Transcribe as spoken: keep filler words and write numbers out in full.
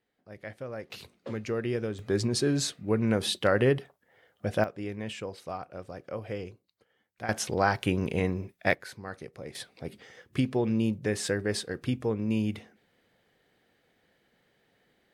Like, I feel like majority of those businesses wouldn't have started without the initial thought of like, oh, hey, that's lacking in X marketplace. Like, people need this service, or people need